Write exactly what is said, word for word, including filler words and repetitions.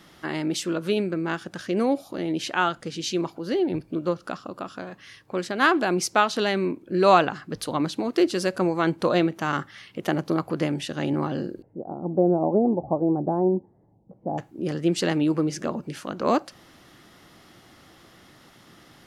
המשולבים במערכת החינוך נשאר כ-שישים אחוזים, עם תנודות ככה או ככה כל שנה, והמספר שלהם לא עלה בצורה משמעותית, שזה כמובן תואם את, ה, את הנתון הקודם שראינו על הרבה מההורים בוחרים עדיין שהילדים שלהם יהיו במסגרות נפרדות.